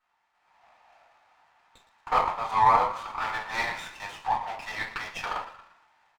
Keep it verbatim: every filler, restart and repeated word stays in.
Как называются галилеевские спутники Юпитера?